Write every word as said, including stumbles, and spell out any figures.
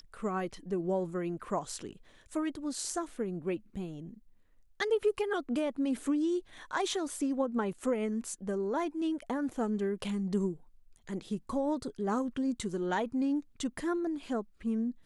cried the Wolverine crossly, for it was suffering great pain. "And if you cannot get me free, I shall see what my friends, the lightning and thunder, can do." And he called loudly to the lightning to come and help him